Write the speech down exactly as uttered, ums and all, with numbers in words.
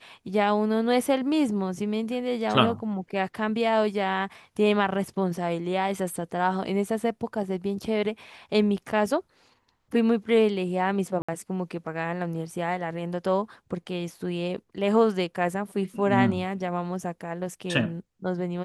Ya uno no es el mismo, ¿sí me entiendes? Ya uno Claro. como que ha cambiado, ya tiene más responsabilidades, hasta trabajo. En esas épocas es bien chévere. En mi caso, fui muy privilegiada, mis papás como que pagaban la universidad, el arriendo, todo, porque estudié lejos de casa, fui Mm, foránea, llamamos acá los que sí. n- nos venimos